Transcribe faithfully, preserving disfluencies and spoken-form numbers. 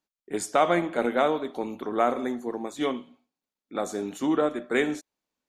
Estaba encargado de controlar la información, la censura de prensa